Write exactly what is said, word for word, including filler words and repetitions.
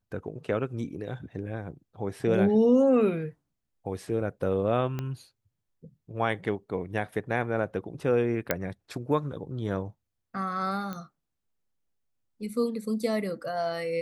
tớ cũng kéo được nhị nữa. Thế là hồi xưa là Ôi, hồi xưa là tớ um, ngoài kiểu kiểu nhạc Việt Nam ra là tớ cũng chơi cả nhạc Trung Quốc nữa cũng nhiều. à, như Phương thì Phương chơi được ờ,